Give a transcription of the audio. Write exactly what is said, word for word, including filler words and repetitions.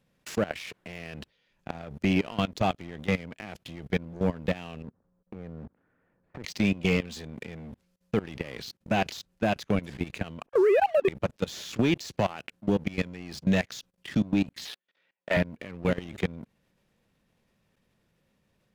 fresh and uh, be on top of your game after you've been worn down in sixteen games in, in thirty days. That's that's going to become a reality. But the sweet spot will be in these next two weeks, and, and where you can